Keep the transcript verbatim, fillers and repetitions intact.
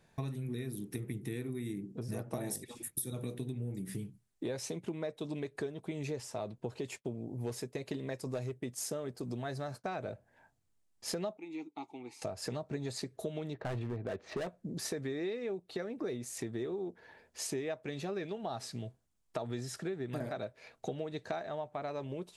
fala de inglês o tempo inteiro e, né, parece que não Exatamente. funciona para todo mundo, enfim. E é sempre um método mecânico e engessado, porque, tipo, você tem aquele método da repetição e tudo mais, mas, cara, você não aprende a conversar, você não aprende a se comunicar de verdade. Você, a- você vê o que é o inglês, você vê o, você aprende a ler no máximo, talvez escrever, mas, É, cara, comunicar é uma parada muito